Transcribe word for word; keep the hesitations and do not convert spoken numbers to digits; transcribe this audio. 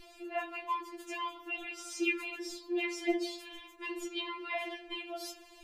When we want to tell a very serious message, and still wear the labels.